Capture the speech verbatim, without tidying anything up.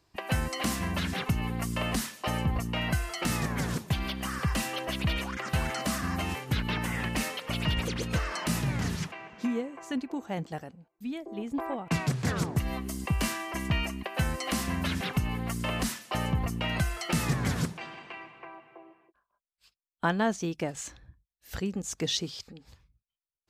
Hier sind die Buchhändlerinnen. Wir lesen vor. Anna Segers, Friedensgeschichten.